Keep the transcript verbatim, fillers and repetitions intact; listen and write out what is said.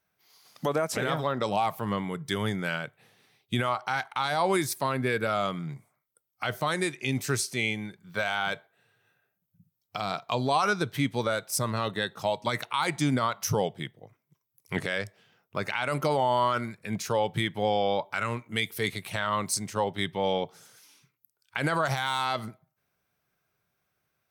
Well, that's and it. And I've yeah. learned a lot from him with doing that. You know, I, I always find it, um, I find it interesting that uh, a lot of the people that somehow get called, like I do not troll people. Okay. Like I don't go on and troll people. I don't make fake accounts and troll people. I never have.